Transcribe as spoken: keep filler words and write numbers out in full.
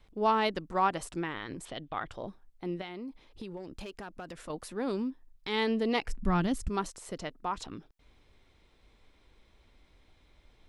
"Why, the broadest man," said Bartle, "and then he won't take up other folks' room, and the next broadest must sit at bottom."